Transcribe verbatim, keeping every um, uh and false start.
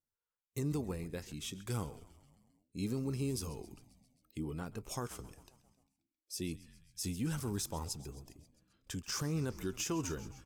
in the way that he should go. Even when he is old, he will not depart from it. See, see, you have a responsibility to train up your children